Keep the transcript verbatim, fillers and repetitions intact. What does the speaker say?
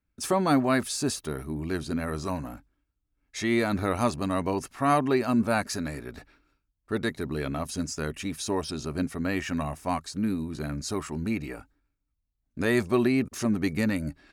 It's from my wife's sister, who lives in Arizona. She and her husband are both proudly unvaccinated, predictably enough since their chief sources of information are Fox News and social media. They've believed from the beginning